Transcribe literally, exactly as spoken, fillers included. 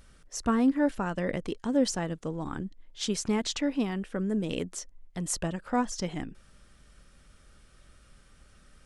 Spying her father at the other side of the lawn, she snatched her hand from the maid's and sped across to him.